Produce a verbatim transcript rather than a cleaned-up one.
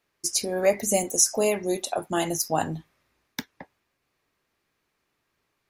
to represent the square root of minus one.